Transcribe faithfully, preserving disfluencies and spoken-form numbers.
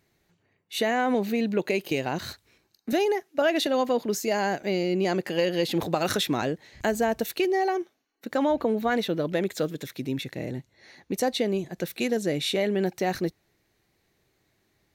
שהיה מוביל בלוקי קרח, והנה, ברגע שלרוב האוכלוסייה אה, נהיה מקרר שמחובר לחשמל, אז התפקיד נעלם. וכמוהו כמובן יש עוד הרבה מקצועות ותפקידים שכאלה. מצד שני, התפקיד הזה של מנתח